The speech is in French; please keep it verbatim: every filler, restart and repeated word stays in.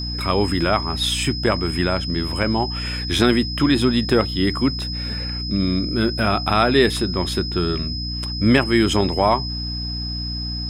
Trao-Villars, un superbe village, mais vraiment, j'invite tous les auditeurs qui écoutent à, à aller dans cet euh, merveilleux endroit